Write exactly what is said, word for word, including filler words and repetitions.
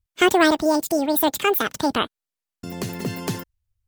How to write a PhD research concept paper.